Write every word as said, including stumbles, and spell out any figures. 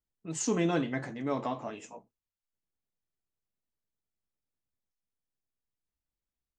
嗯宿命论里面肯定没有高考一说。